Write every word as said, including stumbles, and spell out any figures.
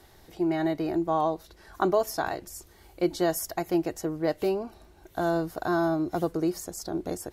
humanity involved on both sides. It just, I think it's a ripping of, um, of a belief system, basically.